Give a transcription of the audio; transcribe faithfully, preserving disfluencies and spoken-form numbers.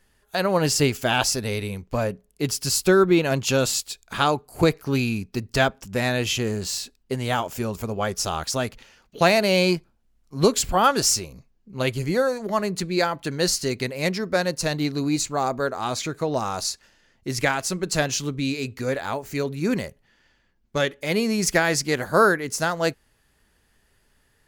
I don't want to say fascinating, but it's disturbing on just how quickly the depth vanishes in the outfield for the White Sox. Like, plan A looks promising. Like, if you're wanting to be optimistic, and Andrew Benintendi, Luis Robert, Oscar Colas has got some potential to be a good outfield unit. But any of these guys get hurt, it's not like